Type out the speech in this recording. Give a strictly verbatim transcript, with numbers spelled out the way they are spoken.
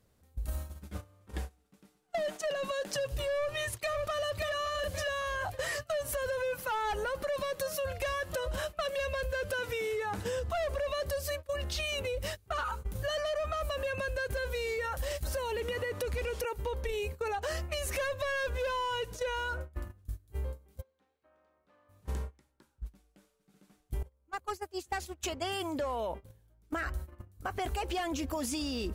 Non ce la faccio più, mi scappa la pioggia! Non so dove farlo, ho provato sul gatto, ma mi ha mandata via! Poi ho provato sui pulcini, ma la loro mamma mi ha mandata via! Sole mi ha detto che ero troppo piccola, mi scappa la pioggia! Ma cosa ti sta succedendo? Ma, ma perché piangi così?